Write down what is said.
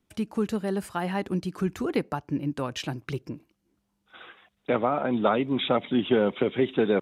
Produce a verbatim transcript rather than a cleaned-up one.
die kulturelle Freiheit und die Kulturdebatten in Deutschland blicken? Er war ein leidenschaftlicher Verfechter der